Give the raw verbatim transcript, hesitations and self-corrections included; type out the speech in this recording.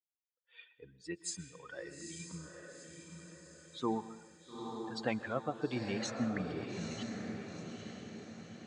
im Sitzen oder im Liegen, so dass dein Körper für die nächsten Minuten nicht mehr loslassen kann.